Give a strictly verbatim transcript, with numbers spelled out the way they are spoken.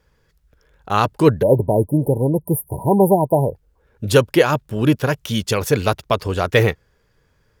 آپ کو dirt biking کرنے میں کس طرح مزہ آتا ہے جبکہ آپ پوری طرح کیچڑ سے لت پت ہو جاتے ہیں؟